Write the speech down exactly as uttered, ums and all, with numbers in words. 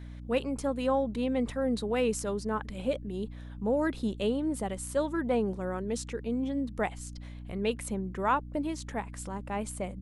Wait until the old demon turns away so's not to hit me. Mord he aims at a silver dangler on Mister Injun's breast, and makes him drop in his tracks like I said.